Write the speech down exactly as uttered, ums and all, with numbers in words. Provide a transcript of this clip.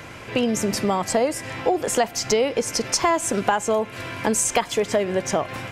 beans and tomatoes. All that's left to do is to tear some basil and scatter it over the top.